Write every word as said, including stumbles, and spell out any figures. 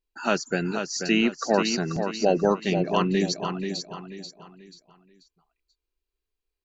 husband, husband Steve Carson, while working on News on News on News on News.